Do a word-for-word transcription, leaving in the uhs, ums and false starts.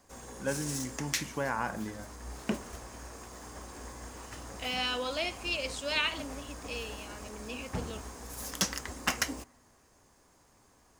لازم يكون في شويه عقل يعني. آه والله في شويه عقل من ناحيه ايه يعني؟ من ناحيه اللي